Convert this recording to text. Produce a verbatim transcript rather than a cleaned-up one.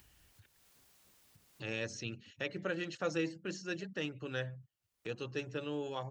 É, sim. É que pra gente fazer isso precisa de tempo, né? Eu tô tentando arrumar